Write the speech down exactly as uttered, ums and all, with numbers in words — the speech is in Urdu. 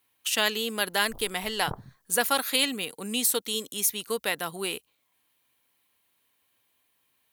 شالی مردان کے محلہ ظفر خیل میں انیس سو تین عیسوی کو پیدا ہوئے۔